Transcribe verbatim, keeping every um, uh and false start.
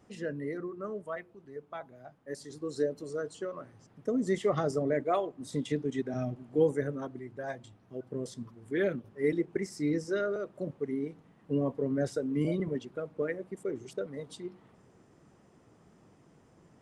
em janeiro não vai poder pagar esses duzentos adicionais. Então, existe uma razão legal, no sentido de dar governabilidade ao próximo governo, ele precisa cumprir uma promessa mínima de campanha, que foi justamente